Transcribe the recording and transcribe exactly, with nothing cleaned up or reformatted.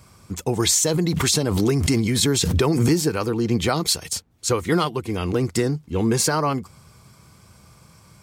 Over seventy percent of LinkedIn users don't visit other leading job sites. So if you're not looking on LinkedIn, you'll miss out on